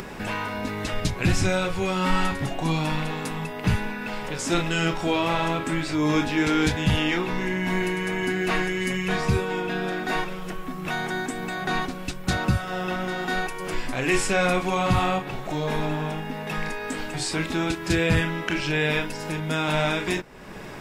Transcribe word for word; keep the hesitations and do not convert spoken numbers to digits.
Allez savoir pourquoi personne ne croit plus aux dieux ni aux muses. Allez savoir pourquoi le seul totem que j'aime c'est ma vie.